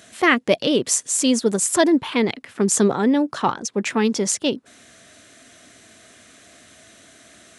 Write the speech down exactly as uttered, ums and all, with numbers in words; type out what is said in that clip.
fact, the apes, seized with a sudden panic from some unknown cause, were trying to escape.